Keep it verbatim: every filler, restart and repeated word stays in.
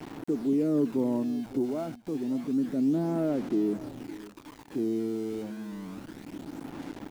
cuidado con tu basto, que no te metan nada, que, que